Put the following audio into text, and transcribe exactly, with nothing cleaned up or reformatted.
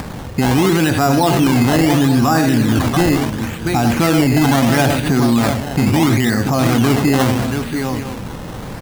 And even if I wasn't invited to speak, I'd certainly do my best to, uh, to be here, because I do feel